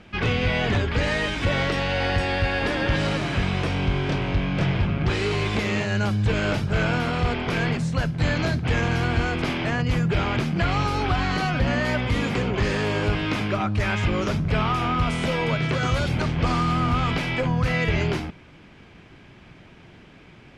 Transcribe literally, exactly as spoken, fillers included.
Waking up to hurt when you slept in the dirt, and you got nowhere left you can live. Got cash for the car, so I dwell at the bar, donating